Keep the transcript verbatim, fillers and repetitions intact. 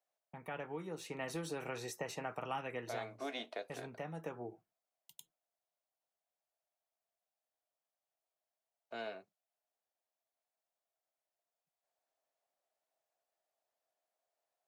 Encara avui els xinesos es resisteixen a parlar d'aquells anys. És un tema tabú. Mm.